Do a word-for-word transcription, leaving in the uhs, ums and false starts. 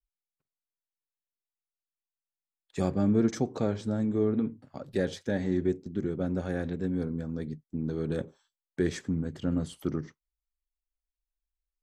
Ya ben böyle çok karşıdan gördüm. Ha- Gerçekten heybetli duruyor. Ben de hayal edemiyorum yanına gittiğinde böyle beş bin metre nasıl durur.